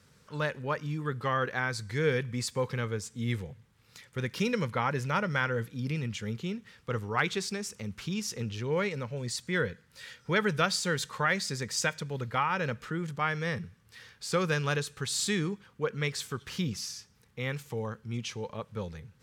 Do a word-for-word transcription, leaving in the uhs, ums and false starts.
let what you regard as good be spoken of as evil. For the kingdom of God is not a matter of eating and drinking, but of righteousness and peace and joy in the Holy Spirit. Whoever thus serves Christ is acceptable to God and approved by men. So then let us pursue what makes for peace and for mutual upbuilding.